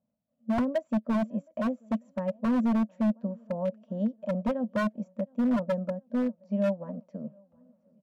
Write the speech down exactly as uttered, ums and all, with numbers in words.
Number sequence is S six five one zero three two four K and date of birth is thirteen November two zero one two.